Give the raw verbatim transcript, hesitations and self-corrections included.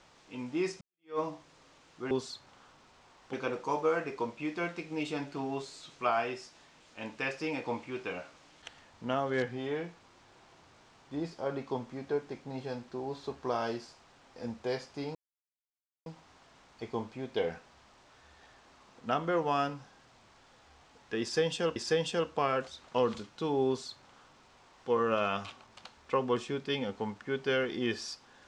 In this video, we'll we're going to cover the computer technician tools, supplies, and testing a computer. Now we're here. These are the computer technician tools, supplies, and testing a computer. Number one, the essential essential parts or the tools for uh, troubleshooting a computer is